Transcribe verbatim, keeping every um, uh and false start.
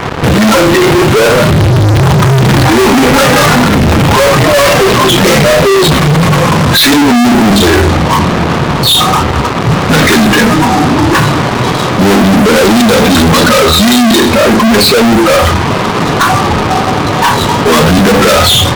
Naquele tempo, eu comecei a lutar com a vida abraço.